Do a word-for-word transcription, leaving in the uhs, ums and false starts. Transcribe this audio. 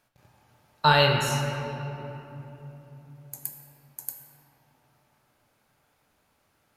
eins,